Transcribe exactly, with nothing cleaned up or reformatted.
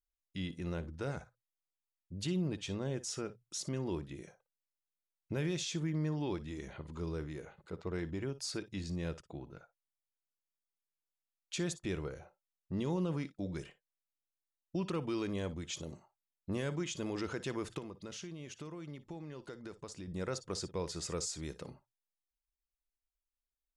И иногда день начинается с мелодии. Навязчивой мелодии в голове, которая берется из ниоткуда. Часть первая. Неоновый угорь. Утро было необычным. Необычным уже хотя бы в том отношении, что Рой не помнил, когда в последний раз просыпался с рассветом.